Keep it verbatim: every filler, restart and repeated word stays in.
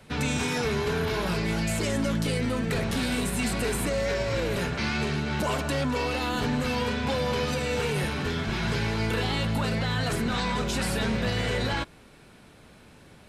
Tío, siendo quien nunca quisiste ser, por temor a no poder. Recuerda las noches en vela.